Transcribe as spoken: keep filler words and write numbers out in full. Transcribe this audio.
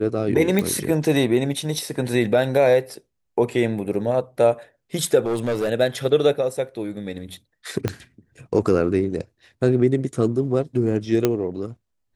Ve daha iyi olur Benim hiç bence. sıkıntı değil. Benim için hiç sıkıntı değil. Ben gayet okeyim bu duruma. Hatta hiç de bozmaz yani. Ben çadırda kalsak da uygun benim için. O kadar değil ya. Kanka benim bir tanıdığım var. Dönercileri var orada.